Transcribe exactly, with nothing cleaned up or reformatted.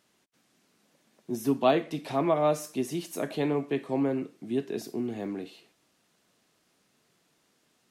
Sobald die Kameras Gesichtserkennung bekommen, wird es unheimlich.